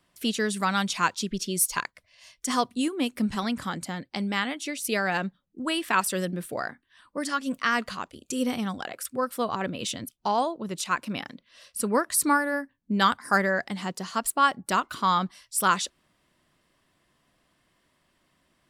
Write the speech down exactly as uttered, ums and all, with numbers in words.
features run on ChatGPT's tech to help you make compelling content and manage your C R M way faster than before. We're talking ad copy, data analytics, workflow automations, all with a chat command. So work smarter, not harder, and head to HubSpot.com slash